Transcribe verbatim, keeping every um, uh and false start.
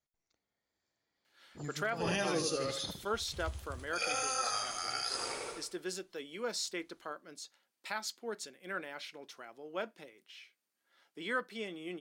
For travel advisors, the first step for American business travelers is to visit the U S State Department's Passports and International Travel webpage. The European Union